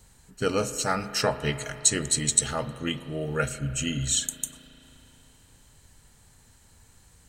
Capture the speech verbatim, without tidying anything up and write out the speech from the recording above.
Philanthropic activities to help Greek war refugees.